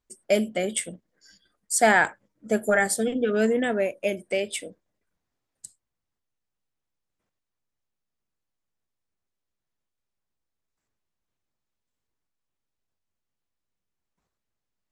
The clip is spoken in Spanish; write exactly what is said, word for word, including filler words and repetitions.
el techo. O sea, de corazón yo veo de una vez el techo.